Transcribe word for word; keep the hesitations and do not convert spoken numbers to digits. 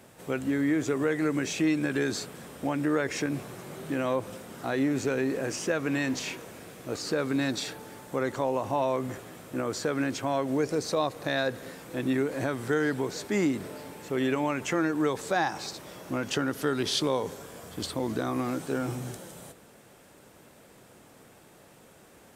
But you use a regular machine that is one direction, you know. I use a, a seven inch, a seven inch, what I call a hog, you know, seven inch hog with a soft pad, and you have variable speed. So you don't want to turn it real fast. You want to turn it fairly slow. Just hold down on it there.